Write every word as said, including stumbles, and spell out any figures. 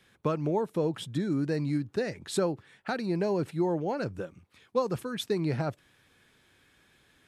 but more folks do than you'd think. So how do you know if you're one of them? Well, the first thing you have